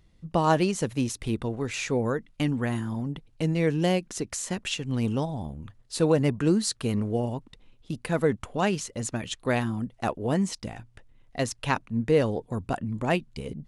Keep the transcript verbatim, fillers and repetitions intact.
Bodies of these people were short and round, and their legs exceptionally long, so when a Blueskin walked, he covered twice as much ground at one step as Captain Bill or Button-Bright did.